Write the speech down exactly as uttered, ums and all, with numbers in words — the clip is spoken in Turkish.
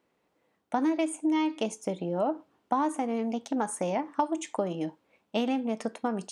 Bana resimler gösteriyor. Bazen önümdeki masaya havuç koyuyor. Elimle tutmam için